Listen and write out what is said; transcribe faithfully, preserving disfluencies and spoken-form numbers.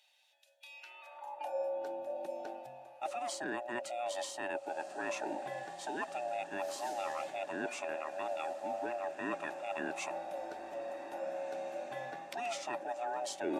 If you decide not to use a setup of a threshold, selecting the auxiliary header option in your menu will bring your backup header option. Please check with your install